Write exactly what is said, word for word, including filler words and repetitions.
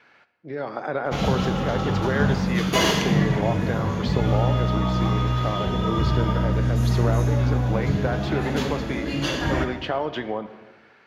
Yeah, and of course, it's uh, it's rare to see a place stay in lockdown for so long as we've seen uh, in Lewiston and, and surroundings of late. That too, I mean, this must be a really challenging one.